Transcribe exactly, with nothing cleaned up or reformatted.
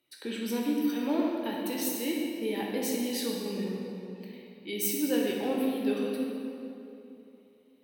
Ce que je vous invite vraiment à tester et à essayer sur vous-même. Et si vous avez envie de retourner